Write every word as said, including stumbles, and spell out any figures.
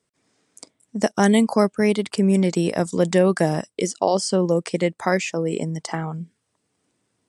The unincorporated community of Ladoga is also located partially in the town.